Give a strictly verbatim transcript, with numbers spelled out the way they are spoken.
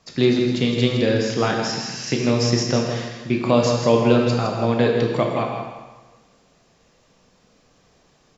Please changing the slide signal system because problems are bound to crop up.